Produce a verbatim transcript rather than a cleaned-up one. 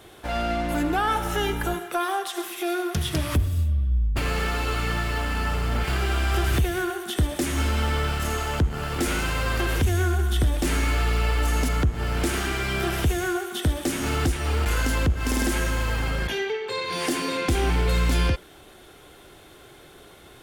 When I think about your future, the future, the future, the future.